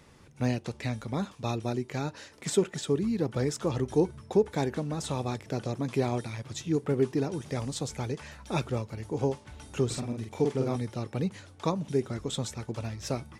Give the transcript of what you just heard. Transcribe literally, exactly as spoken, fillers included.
नयाँ तथ्याङ्कमा बालबालिका, किशोर किशोरी र वयस्कहरूको खोप कार्यक्रममा सहभागिता दरमा गिरावट आएपछि यो प्रवृत्तिलाई उल्ट्याउन संस्थाले आग्रह गरेको हो। फ्लू सम्बन्धी खोप लगाउने दर पनि कम हुँदै गएको संस्थाको भनाइ छ।